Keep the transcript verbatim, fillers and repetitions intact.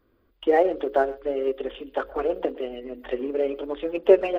que hay en total de trescientas cuarenta entre, entre libre y promoción interna, y